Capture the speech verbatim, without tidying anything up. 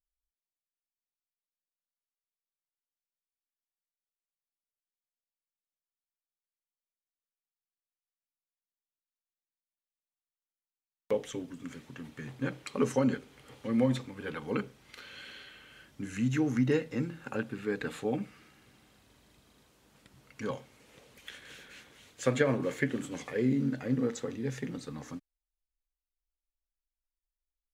Ich glaube, so sind wir gut im Bild. Ne? Hallo Freunde, moin moin, sagt mal wieder der Wolle. Ein Video wieder in altbewährter Form. Ja. Santiano, da fehlt uns noch ein, ein oder zwei Lieder fehlen uns dann noch von.